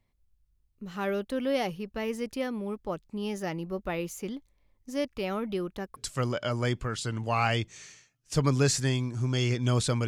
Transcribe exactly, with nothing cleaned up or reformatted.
ভাৰতলৈ আহি পাই যেতিয়া মোৰ পত্নীয়ে জানিব পাৰিছিল যে তেওঁৰ দেউতাক